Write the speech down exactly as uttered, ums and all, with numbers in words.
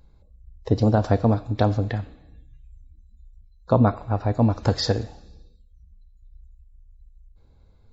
thì chúng ta phải có mặt một trăm phần trăm. Có mặt là phải có mặt thật sự.